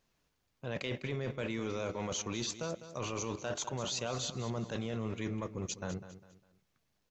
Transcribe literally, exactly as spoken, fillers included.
En aquell primer període com a solista, els resultats comercials no mantenien un ritme constant.